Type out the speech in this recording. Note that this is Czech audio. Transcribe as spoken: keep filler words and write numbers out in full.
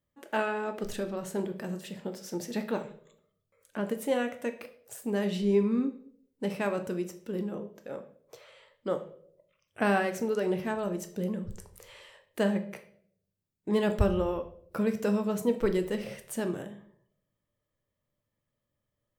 a potřebovala jsem dokázat všechno, co jsem si řekla. A teď si nějak tak snažím nechávat to víc plynout, jo. No, a jak jsem to tak nechávala víc plynout, tak mě napadlo, kolik toho vlastně po dětech chceme.